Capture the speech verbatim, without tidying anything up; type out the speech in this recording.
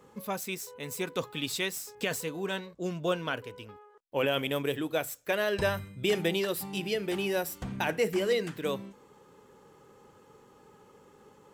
énfasis en ciertos clichés que aseguran un buen marketing. Hola, mi nombre es Lucas Canalda, bienvenidos y bienvenidas a Desde Adentro.